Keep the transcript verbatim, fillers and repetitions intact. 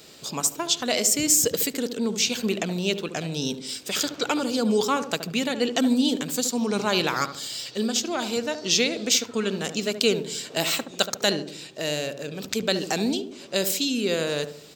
خمسطعش على أساس فكرة أنه باش يحمي الأمنيات والأمنيين. في حقيقة الأمر هي مغالطة كبيرة للأمنيين أنفسهم وللرأي العام. المشروع هذا جاء باش يقول لنا إذا كان حد اقتل من قبل الأمني في